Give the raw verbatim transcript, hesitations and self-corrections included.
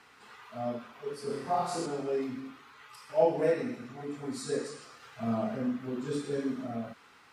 Uh, it's approximately already in twenty twenty-six, uh, and we're just in uh,